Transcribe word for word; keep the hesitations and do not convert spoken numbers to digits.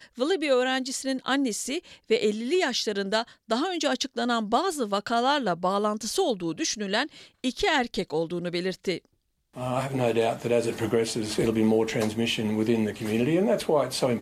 Willoughby öğrencisinin annesi ve ellili yaşlarında daha önce açıklanan bazı vakalarla bağlantısı olduğu düşünülen iki erkek olduğunu belirtti. I have no doubt that as it progresses, it'll be more transmission within the community, and that's why it's so important.